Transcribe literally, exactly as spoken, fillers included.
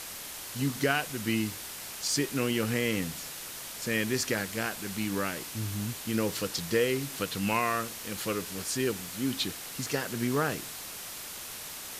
you got to be sitting on your hands saying this guy got to be right. Mm-hmm. You know, for today, for tomorrow, and for the foreseeable future, he's got to be right.